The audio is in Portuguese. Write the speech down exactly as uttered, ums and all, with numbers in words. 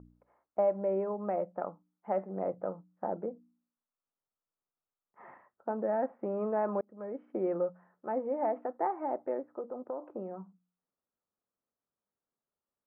É meio metal, heavy metal, sabe? Quando é assim, não é muito meu estilo. Mas de resto, até rap eu escuto um pouquinho.